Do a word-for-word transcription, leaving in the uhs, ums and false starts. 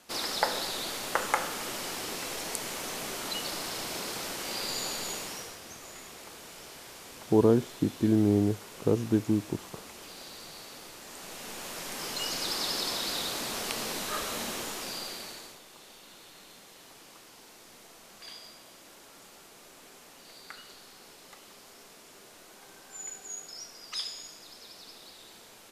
Уральские пельмени. Каждый выпуск.